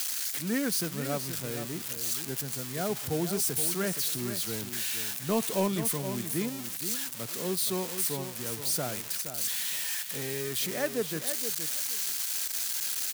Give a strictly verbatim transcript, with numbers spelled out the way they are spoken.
clear, said Merav Michaeli, that Netanyahu poses a threat to Israel, not only from within, but also from the outside. Uh, she added that